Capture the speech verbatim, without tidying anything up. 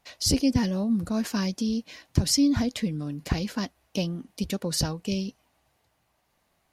司機大佬唔該快啲，頭先喺屯門啟發徑跌左部手機